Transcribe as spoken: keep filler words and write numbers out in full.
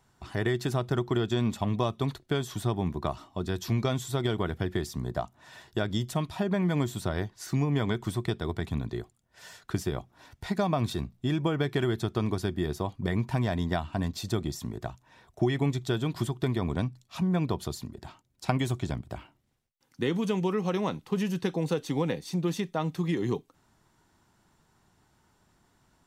엘에이치 사태로 꾸려진 정부합동특별수사본부가 어제 중간 수사 결과를 발표했습니다. 약 이천팔백 명을 수사해 이십 명을 구속했다고 밝혔는데요. 글쎄요, 패가망신, 일벌백계를 외쳤던 것에 비해서 맹탕이 아니냐 하는 지적이 있습니다. 고위공직자 중 구속된 경우는 한 명도 없었습니다. 장규석 기자입니다. 내부 정보를 활용한 토지주택공사 직원의 신도시 땅 투기 의혹.